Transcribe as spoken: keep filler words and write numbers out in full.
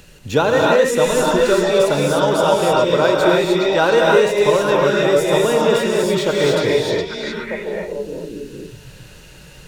જ્યારે તે સમય સૂચવતી સંજ્ઞાઓ સાથે વપરાય છે ત્યારે તે સ્થળને બદલે સમયને સૂચવી શકે છે.